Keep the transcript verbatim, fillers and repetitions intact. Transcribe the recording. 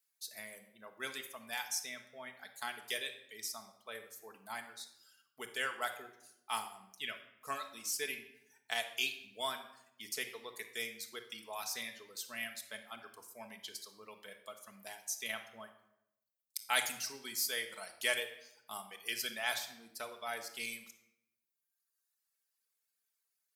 And, you know, really from that standpoint, I kind of get it based on the play of the forty-niners with their record, um, you know, currently sitting at eight and one. You take a look at things with the Los Angeles Rams, been underperforming just a little bit, but from that standpoint, I can truly say that I get it. Um, it is a nationally televised game.